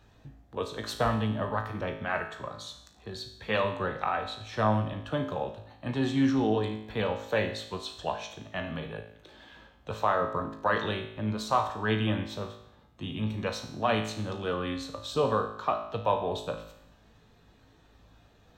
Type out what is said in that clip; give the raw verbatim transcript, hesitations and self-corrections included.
was expounding a recondite matter to us. His pale gray eyes shone and twinkled, and his usually pale face was flushed and animated. The fire burnt brightly, and the soft radiance of the incandescent lights in the lilies of silver cut the bubbles that